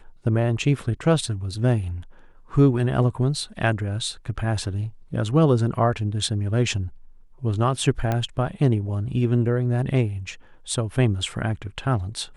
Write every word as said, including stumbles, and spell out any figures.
The man chiefly trusted was Vane, who in eloquence, address, capacity, as well as in art and dissimulation, was not surpassed by anyone even during that age, so famous for active talents.